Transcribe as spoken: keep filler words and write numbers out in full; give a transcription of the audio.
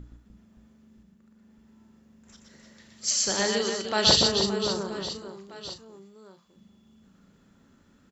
салют пошел нахуй